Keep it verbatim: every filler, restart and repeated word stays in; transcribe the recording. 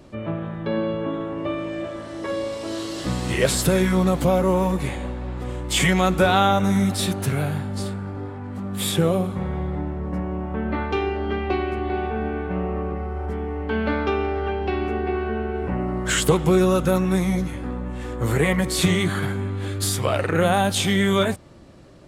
Я стою на пороге, чемоданы и тетрадь, все. Что было до ныне, время тихо сворачивать.